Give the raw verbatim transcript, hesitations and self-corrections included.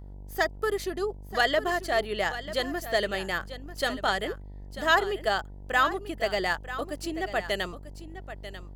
సత్పురుషుడు వల్లభాచార్యుల జన్మస్థలమైన చంపారన్ ధార్మిక ప్రాముఖ్యత గల ఒక చిన్న పట్టణం.